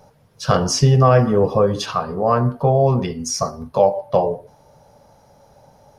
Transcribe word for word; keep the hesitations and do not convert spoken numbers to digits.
陳師奶要去柴灣歌連臣角道